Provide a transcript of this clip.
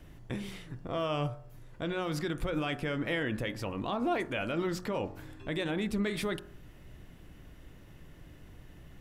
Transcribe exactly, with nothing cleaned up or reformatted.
uh, and then I was going to put like um, air intakes on them. I like that. That looks cool. Again, I need to make sure I